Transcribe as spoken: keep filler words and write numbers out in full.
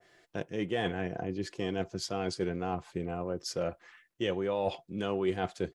again, I, I just can't emphasize it enough. You know, it's, uh, yeah, we all know we have to